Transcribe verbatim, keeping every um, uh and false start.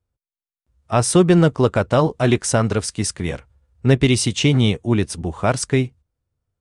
Особенно клокотал Александровский сквер на пересечении улиц Бухарской,